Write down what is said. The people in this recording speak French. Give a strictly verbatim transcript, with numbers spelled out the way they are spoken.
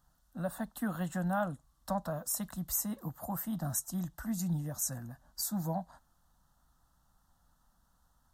La facture régionale tend à s'éclipser au profit d'un style plus universel, souvent